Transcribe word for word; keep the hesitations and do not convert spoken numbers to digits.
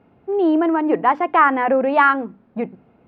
นี้มันวันหยุดราชการนะรู้หรือยังหยุด